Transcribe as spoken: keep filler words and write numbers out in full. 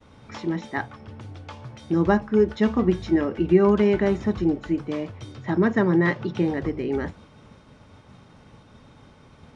しました。ノバク・ジョコビッチの医療例外措置について、さまざまな意見が出ています。